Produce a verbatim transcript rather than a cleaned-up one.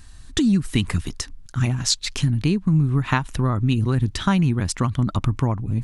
"What do you think of it?" I asked Kennedy when we were half through our meal at a tiny restaurant on Upper Broadway.